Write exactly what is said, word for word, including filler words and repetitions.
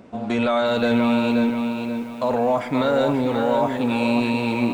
رب العالمين الرحمن الرحيم